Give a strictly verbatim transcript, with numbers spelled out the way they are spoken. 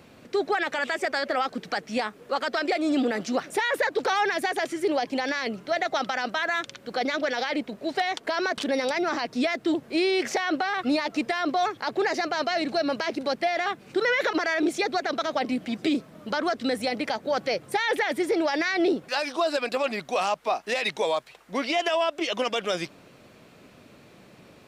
Tukuwa na karatasi hata yote na wakutupatia. Wakatuambia nyinyi mnajua. Sasa tukaona sasa sisi ni wakina nani? Tuende kwa barabara, tukanyangwe na gari tukufe kama tunanyang'anywa haki yetu. Hii shamba ni ya kitambo. Hakuna shamba ambayo ilikuwa imebaki Botera. Tumeweka malalamishi yetu hata mpaka kwa D P P. Barua tumeziandika kote. Sasa sisi ni wanani? Alikuwa seventy four nilikuwa hapa. Yeye alikuwa wapi? Gukienda wapi? Hakuna bado tunazika.